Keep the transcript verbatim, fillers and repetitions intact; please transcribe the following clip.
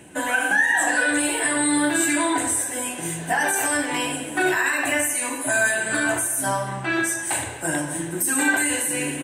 Tell me how much you miss me. That's funny. I guess you heard my songs. Well, I'm too busy.